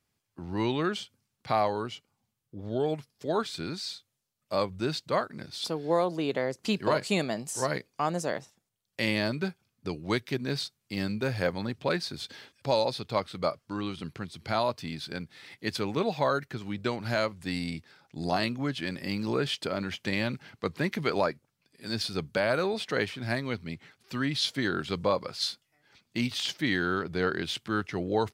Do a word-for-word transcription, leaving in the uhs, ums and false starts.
rulers, powers, world forces of this darkness. So world leaders, people, right. humans right. on this earth. And the wickedness in the heavenly places. Paul also talks about rulers and principalities, and it's a little hard because we don't have the language in English to understand, but think of it like, and this is a bad illustration, hang with me, three spheres above us. Each sphere, there is spiritual warfare